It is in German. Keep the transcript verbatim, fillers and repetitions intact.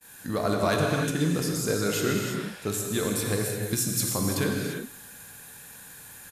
über alle weiteren Themen. Das ist sehr, sehr schön, dass ihr uns helft, Wissen zu vermitteln.